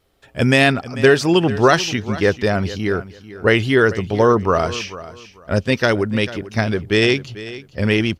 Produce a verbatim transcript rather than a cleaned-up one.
And then, and then there's a little there's brush a little you can get you down can get here, down here, right here at right the blur brush. brush. And I think I would make it kind of big and maybe